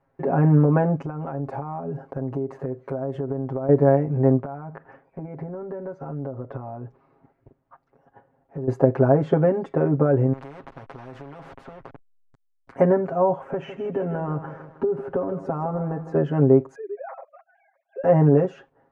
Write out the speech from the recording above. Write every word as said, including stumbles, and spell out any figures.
einen Moment lang ein Tal, dann geht der gleiche Wind weiter in den Berg, er geht hinunter in das andere Tal. Es ist der gleiche Wind, der überall hingeht, der gleiche Luftzug. Er nimmt auch verschiedene Düfte und Samen mit sich und legt sie wieder ab. Ähnlich